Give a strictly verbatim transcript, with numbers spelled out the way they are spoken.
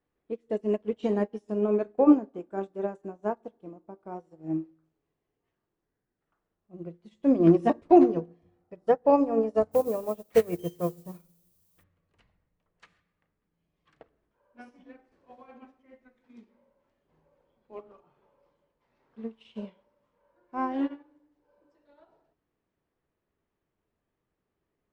И, кстати, на ключе написан номер комнаты, и каждый раз на завтраке мы показываем. Он говорит: ты что, меня не запомнил? Говорит: запомнил, не запомнил, может, ты выписался. Ключи. Ай.